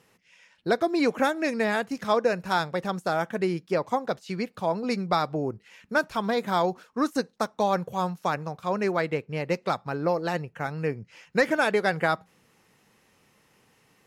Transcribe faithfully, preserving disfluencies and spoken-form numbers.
แล้วก็มีอยู่ครั้งหนึ่งนะฮะที่เขาเดินทางไปทำสารคดีเกี่ยวข้องกับชีวิตของลิงบาบูนนั่นทำให้เขารู้สึกตะกอนความฝันของเขาในวัยเด็กเนี่ยได้กลับมาโลดแล่นอีกครั้งหนึ่งในขณะเดียวกันครับ